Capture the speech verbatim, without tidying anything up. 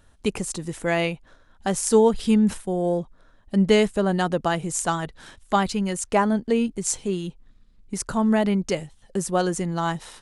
thickest of the fray, I saw him fall, and there fell another by his side, fighting as gallantly as he, his comrade in death as well as in life.